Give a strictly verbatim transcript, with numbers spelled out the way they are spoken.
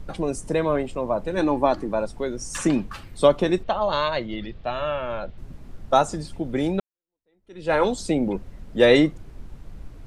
Batman extremamente novato. Ele é novato em várias coisas? Sim. Só que ele tá lá e ele tá, tá se descobrindo ao mesmo tempo que ele já é um símbolo. E aí,